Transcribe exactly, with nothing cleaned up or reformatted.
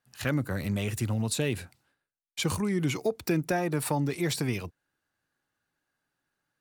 Gemmeker in negentienhonderdzeven. Ze groeien dus op ten tijde van de Eerste Wereldoorlog.